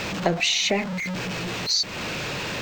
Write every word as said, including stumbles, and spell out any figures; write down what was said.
of shekels